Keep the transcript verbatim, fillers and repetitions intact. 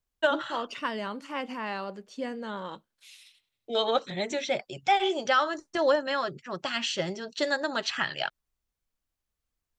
好产粮太太啊！我的天呐，我我反正就是，但是你知道吗？就我也没有这种大神，就真的那么产粮。